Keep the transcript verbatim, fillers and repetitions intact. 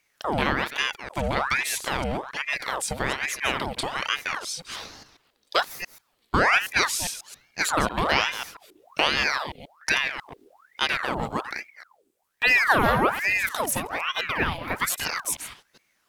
Now we've got the number two, and so we're responding to Arthas. If Arthas is not enough, down, down, I don't know what we're doing. All of these things that were in the right of his thoughts.